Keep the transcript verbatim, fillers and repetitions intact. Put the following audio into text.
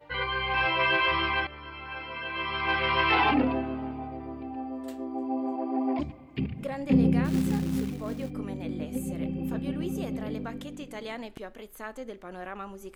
Grande eleganza sul podio come nell'essere. Fabio Luisi è tra le bacchette italiane più apprezzate del panorama musicale